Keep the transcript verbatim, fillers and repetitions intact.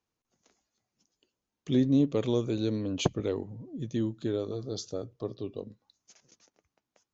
Plini parla d'ell amb menyspreu i diu que era detestat per tothom.